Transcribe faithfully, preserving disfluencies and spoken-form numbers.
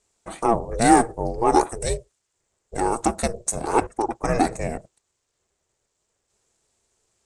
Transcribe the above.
أو لعب ومرح دي أعتقد عبر كل الأديان.